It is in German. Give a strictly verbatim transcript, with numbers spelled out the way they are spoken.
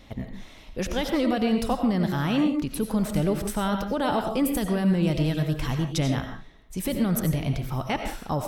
Wir sprechen über den trockenen Rhein, die Zukunft der Luftfahrt oder auch Instagram-Milliardäre wie Kylie Jenner. Sie finden uns in der N T V-App, auf